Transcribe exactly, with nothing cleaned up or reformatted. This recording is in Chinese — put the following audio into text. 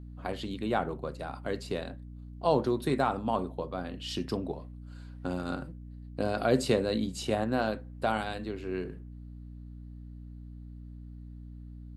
还是一个亚洲国家，而且澳洲最大的贸易伙伴是中国，嗯呃，而且呢，以前呢，当然就是